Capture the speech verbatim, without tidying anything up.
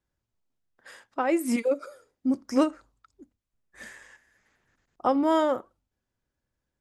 Faiz yiyor. Mutlu. Ama